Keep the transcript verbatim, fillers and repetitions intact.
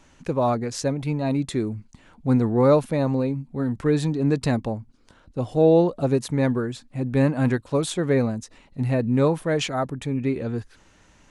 of August, seventeen ninety-two, when the royal family were imprisoned in the temple, the whole of its members had been under close surveillance and had no fresh opportunity of